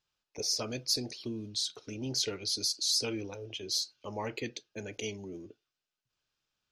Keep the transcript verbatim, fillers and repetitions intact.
The summits includes cleaning services, study lounges, a market and a game room.